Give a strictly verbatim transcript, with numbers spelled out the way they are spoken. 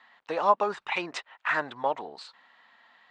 They are both paint and models.